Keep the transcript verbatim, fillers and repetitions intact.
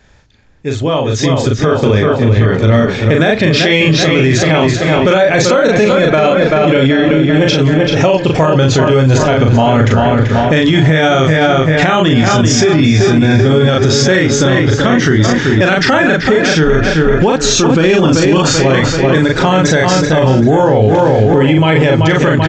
as well that seems to percolate in here that are, and that can change some of these counts. But I, I started thinking about, you know, you're, you mentioned health departments are doing this type of monitoring, and you have, have counties and cities, and then going out to states and the countries. And I'm trying to picture what surveillance looks like in the context of a world where you might have different